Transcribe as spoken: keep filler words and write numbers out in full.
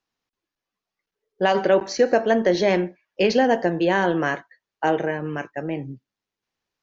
L'altra opció que plantegem és la de canviar el marc, el reemmarcament.